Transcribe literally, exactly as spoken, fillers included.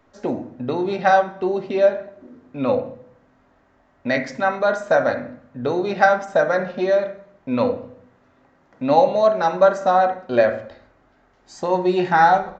two. Do we have two here? No. Next number seven. Do we have seven here? No. No more numbers are left. So we have